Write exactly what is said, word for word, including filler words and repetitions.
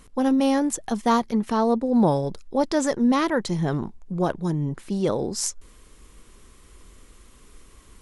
When a man's of that infallible mold, what does it matter to him what one feels?